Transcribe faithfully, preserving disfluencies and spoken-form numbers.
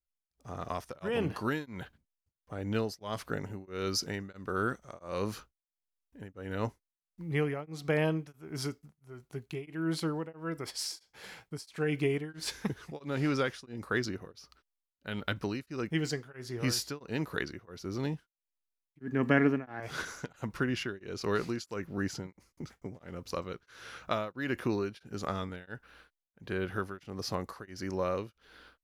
uh, off the Grin. album Grin by Nils Lofgren, who was a member of, anybody know? Neil Young's band. Is it the, the Gators or whatever? The, the Stray Gators? Well, no, he was actually in Crazy Horse. And I believe he like... He was in Crazy Horse. He's still in Crazy Horse, isn't he? You would know better than I. I'm pretty sure he is, or at least like recent lineups of it. Uh, Rita Coolidge is on there. Did her version of the song Crazy Love.